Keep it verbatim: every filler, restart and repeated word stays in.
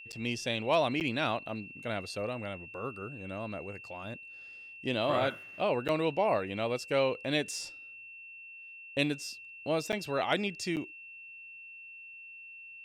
to me saying, well, I'm eating out. I'm going to have a soda. I'm going to have a burger. You know, I'm at with a client. You know, right. I, oh, we're going to a bar. You know, let's go. And it's, and it's one of those things where I need to,